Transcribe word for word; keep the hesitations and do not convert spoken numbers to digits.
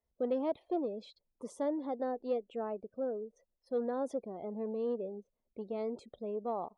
When they had finished, the sun had not yet dried the clothes, so Nausicaa and her maidens began to play ball.